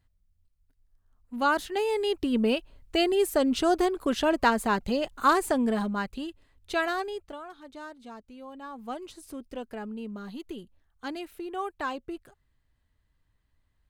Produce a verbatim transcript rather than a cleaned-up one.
વાર્ષ્ણેયની ટીમે તેની સંશોધન કુશળતા સાથે આ સંગ્રહમાંથી ચણાની ત્રણ હજાર જાતિઓના વંશસૂત્ર ક્રમની માહિતી અને ફિનોટાઇપિક